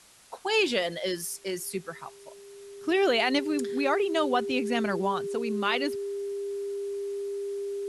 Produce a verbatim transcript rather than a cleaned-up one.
equation is is super helpful. Clearly, and if we we already know what the examiner wants, so we might as